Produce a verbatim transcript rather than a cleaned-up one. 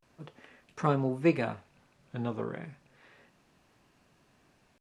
Primal Vigor, another rare.